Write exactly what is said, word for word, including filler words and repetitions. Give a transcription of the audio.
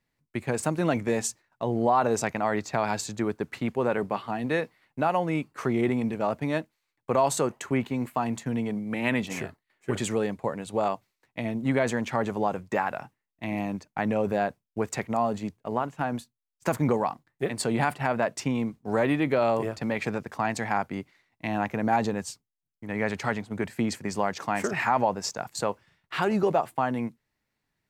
Because something like this, a lot of this I can already tell has to do with the people that are behind it, not only creating and developing it, but also tweaking, fine-tuning, and managing sure, it, sure. which is really important as well. And you guys are in charge of a lot of data. And I know that with technology, a lot of times stuff can go wrong. Yeah. And so you have to have that team ready to go yeah. to make sure that the clients are happy. And I can imagine it's, you know, you guys are charging some good fees for these large clients sure. to have all this stuff. So how do you go about finding